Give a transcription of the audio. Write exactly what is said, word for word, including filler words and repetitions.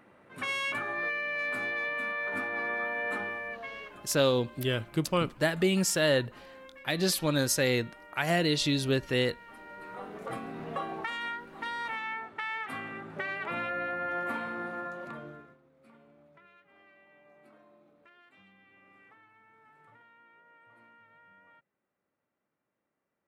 So yeah, good point. That being said, I just want to say I had issues with it.